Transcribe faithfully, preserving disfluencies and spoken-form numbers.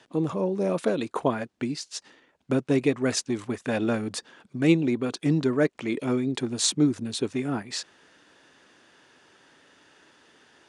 On the whole, they are fairly quiet beasts, but they get restive with their loads, mainly but indirectly owing to the smoothness of the ice.